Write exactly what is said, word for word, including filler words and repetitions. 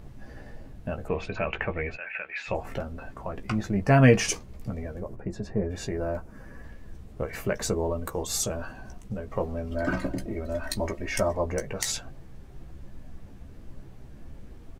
And of course this outer covering is fairly soft and quite easily damaged. And again, they've got the pieces here, you see there, very flexible, and of course uh, no problem in there, even a moderately sharp object just